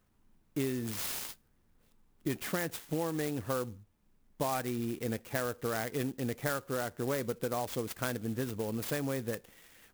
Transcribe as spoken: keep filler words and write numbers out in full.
is you know, transforming her body in a character act, in, in a character actor way, but that also is kind of invisible in the same way that